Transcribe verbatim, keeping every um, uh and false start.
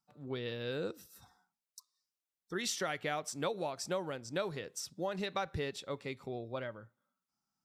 with three strikeouts, no walks, no runs, no hits, one hit by pitch. Okay, cool, whatever.